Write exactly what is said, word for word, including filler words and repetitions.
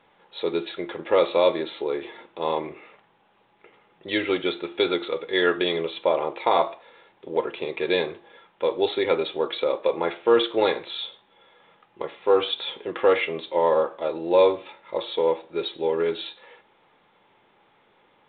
so this can compress, obviously. Um, usually just the physics of air being in a spot on top, the water can't get in, but we'll see how this works out. But my first glance, my first impressions are, I love how soft this lure is.